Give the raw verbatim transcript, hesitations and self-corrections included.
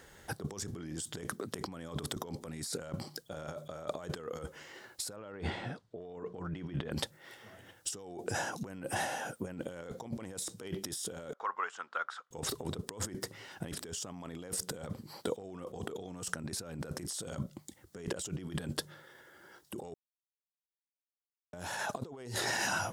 the possibilities to take, take money out of the companies, uh, uh, uh, either a salary or, or dividend. So when when a company has paid this uh, corporation tax of, of the profit, and if there's some money left, uh, the owner or the owners can decide that it's uh, paid as a dividend to own. Uh, other way,